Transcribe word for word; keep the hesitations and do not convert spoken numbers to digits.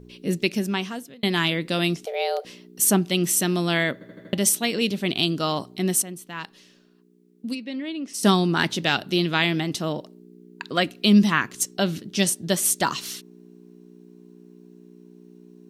is because my husband and I are going through something similar at a slightly different angle, in the sense that we've been reading so much about the environmental like impact of just the stuff.